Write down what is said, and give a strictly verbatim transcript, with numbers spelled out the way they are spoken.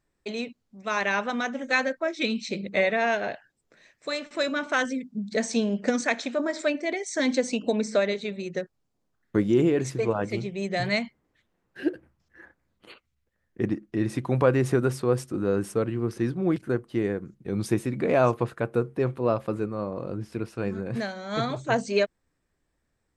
Ele varava a madrugada com a gente. Era, foi, foi uma fase assim cansativa, mas foi interessante assim como história de vida, Foi guerreiro esse Vlad, experiência de hein? vida, né? Ele, ele se compadeceu da sua, da história de vocês muito, né? Porque eu não sei se ele ganhava pra ficar tanto tempo lá fazendo as instruções, né? Não, fazia